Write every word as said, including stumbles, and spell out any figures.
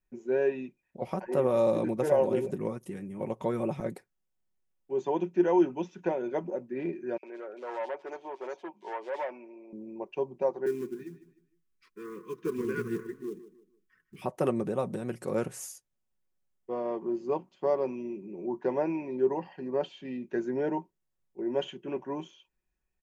ازاي وحتى بقى هيسيب الفرقه مدافع على ضعيف ضهره. دلوقتي يعني، ولا قوي ولا حاجة. وإصاباته كتير قوي. بص كان غاب قد إيه يعني، لو عملت نسبة وتناسب هو غاب عن الماتشات بتاعة ريال مدريد آه، أكتر ما لعب يعني كتير. حتى لما بيلعب بيعمل كوارث. فبالظبط فعلا. وكمان يروح يمشي كازيميرو ويمشي توني كروس